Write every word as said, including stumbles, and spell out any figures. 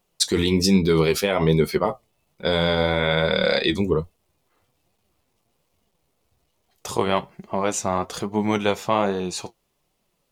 ce que LinkedIn devrait faire mais ne fait pas. Euh, et donc voilà. Trop bien. En vrai, c'est un très beau mot de la fin et surtout